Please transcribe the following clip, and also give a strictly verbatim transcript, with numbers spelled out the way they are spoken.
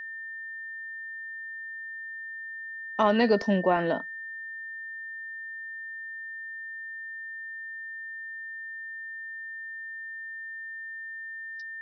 哦，那个通关了。